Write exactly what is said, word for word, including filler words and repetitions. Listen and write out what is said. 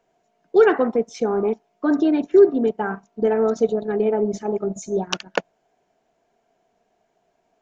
Una confezione contiene più di metà della dose giornaliera di sale consigliata.